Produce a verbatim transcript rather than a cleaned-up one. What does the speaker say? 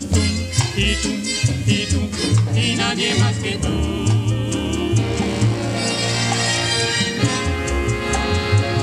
Y tú, y tú, y nadie más que tú.